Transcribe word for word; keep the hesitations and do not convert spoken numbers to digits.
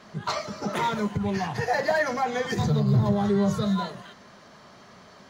Subhanakumullah. Ẹ jẹ́ ìrùmọ̀ Ànábì sallallahu alaihi wasallam.